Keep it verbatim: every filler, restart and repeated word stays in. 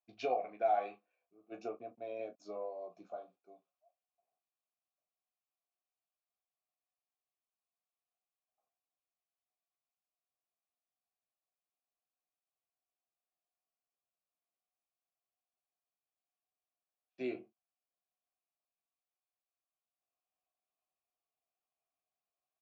di giorni, dai, due giorni e mezzo, ti fai il tour. Sì,